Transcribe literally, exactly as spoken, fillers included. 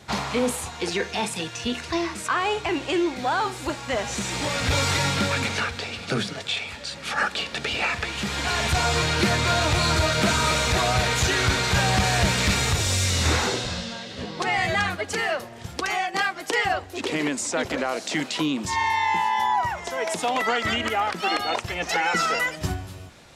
This is your S A T class? I am in love with this. I cannot take losing the chance for our kid to be happy. We're number two. We're number two. She came in second out of two teams. That's right. Celebrate mediocrity. That's fantastic.